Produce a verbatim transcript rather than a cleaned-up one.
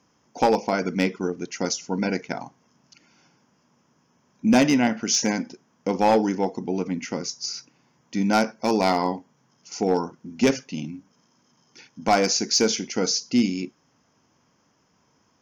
qualify the maker of the trust for Medi-Cal. ninety-nine percent of all revocable living trusts do not allow for gifting by a successor trustee